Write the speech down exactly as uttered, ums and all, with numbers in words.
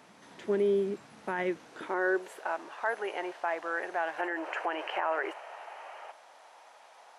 twenty-five carbs, um, hardly any fiber, and about one hundred twenty calories.